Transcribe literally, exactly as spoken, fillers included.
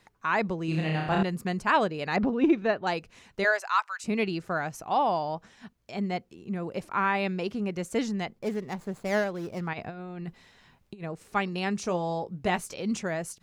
I believe in an abundance mentality, and I believe that like there is opportunity for us all, and that, you know, if I am making a decision that isn't necessarily in my own, you know, financial best interest,